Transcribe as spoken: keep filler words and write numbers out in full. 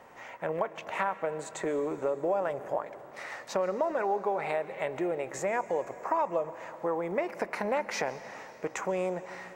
and what happens to the boiling point. So in a moment we'll go ahead and do an example of a problem where we make the connection between